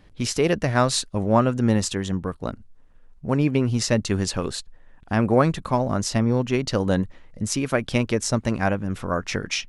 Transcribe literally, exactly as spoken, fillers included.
He stayed at the house of one of the ministers in Brooklyn. One evening he said to his host, "I am going to call on Samuel J. Tilden and see if I can't get something out of him for our church.